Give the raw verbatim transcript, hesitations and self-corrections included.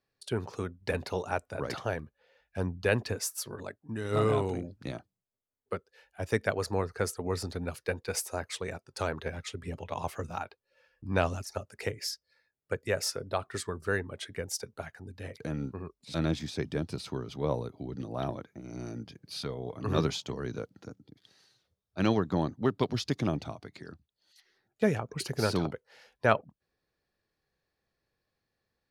to include dental at that right. time. And dentists were like, no. Yeah. But I think that was more because there wasn't enough dentists actually at the time to actually be able to offer that. Now that's not the case. But yes, uh, doctors were very much against it back in the day. And mm-hmm. and as you say, dentists were as well, who wouldn't allow it. And so another mm-hmm. story that, that I know we're going, we're, but we're sticking on topic here. Yeah, yeah, we're sticking on so, topic. Now,